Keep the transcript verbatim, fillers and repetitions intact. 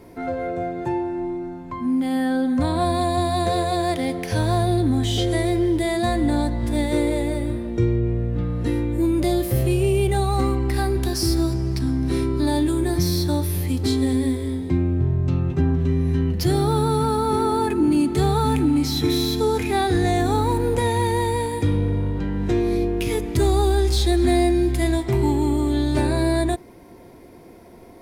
Nel mare calmo scende la notte, un delfino canta sotto la luna soffice. Dormi, dormi, sussurra alle onde che dolcemente lo